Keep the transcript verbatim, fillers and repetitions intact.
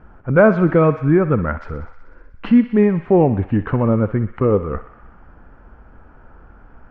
And as regards the other matter, keep me informed if you come on anything further.